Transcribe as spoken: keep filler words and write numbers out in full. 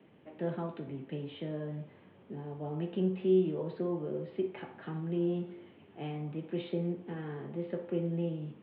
better how to be patient uh, while making tea. You also will sit calmly and discipline uh disciplinely